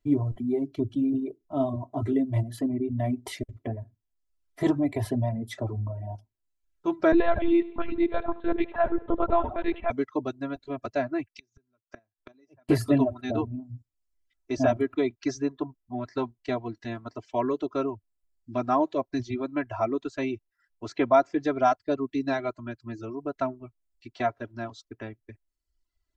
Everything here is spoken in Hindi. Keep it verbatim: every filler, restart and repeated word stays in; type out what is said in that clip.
ही होती है, क्योंकि अ, अगले महीने से मेरी नाइट शिफ्ट है। फिर मैं कैसे मैनेज करूंगा यार। तो पहले अभी एक महीने का कम से कम एक हैबिट तो बनाओ। पर एक हैबिट को बनने में तुम्हें पता है ना इक्कीस दिन लगता है। पहले इस हैबिट किस को दिन तो होने लगता दो। है? इस हाँ। हैबिट को इक्कीस दिन तुम मतलब क्या बोलते हैं, मतलब फॉलो तो करो, बनाओ तो अपने जीवन में ढालो तो सही। उसके बाद फिर जब रात का रूटीन आएगा तो मैं तुम्हें जरूर बताऊंगा कि क्या करना है उसके टाइम पे।